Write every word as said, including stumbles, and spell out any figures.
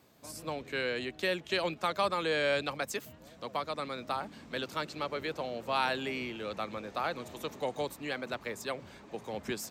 Donc, euh, il y a quelques... On est encore dans le normatif, donc pas encore dans le monétaire, mais là, tranquillement, pas vite, on va aller là, dans le monétaire. Donc, c'est pour ça qu'il faut qu'on continue à mettre de la pression pour qu'on puisse